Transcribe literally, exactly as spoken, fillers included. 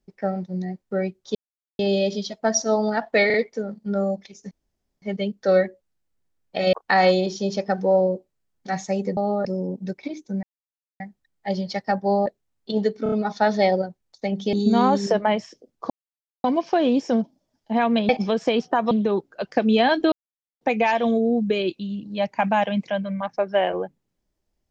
ficando, né? Porque a gente já passou um aperto no Cristo Redentor. É, aí a gente acabou, na saída do, do Cristo, né? A gente acabou indo para uma favela. Sem que... Nossa, mas como foi isso? Realmente, vocês estavam indo, caminhando, pegaram o Uber e, e acabaram entrando numa favela?